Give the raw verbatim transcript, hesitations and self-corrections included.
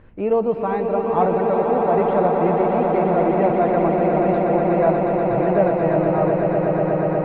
ఈరోజు సాయంత్రం ఆరు గంటలకు పరీక్షల తేదీని కేంద్ర విద్యాశాఖ మంత్రి రమేష్ పోఖ్రియాల్ విడుదల చేయనున్నారు.